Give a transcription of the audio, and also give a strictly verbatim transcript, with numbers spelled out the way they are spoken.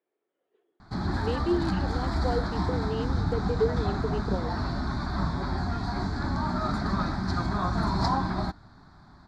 Maybe we should not call people names that they don't want to be called.